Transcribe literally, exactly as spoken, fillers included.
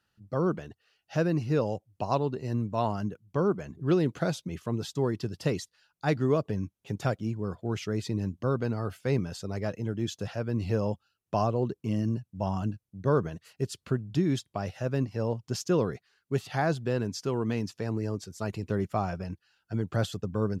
bourbon, Heaven Hill bottled in bond bourbon. It really impressed me from the story to the taste. I grew up in Kentucky where horse racing and bourbon are famous, and I got introduced to Heaven Hill bottled in bond bourbon. It's produced by Heaven Hill Distillery, which has been and still remains family owned since nineteen thirty-five. And I'm impressed with the bourbon